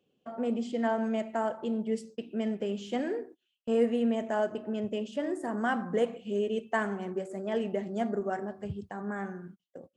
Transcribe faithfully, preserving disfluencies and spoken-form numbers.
medicinal metal induced pigmentation, heavy metal pigmentation, sama black hairy tongue yang biasanya lidahnya berwarna kehitaman. Gitu.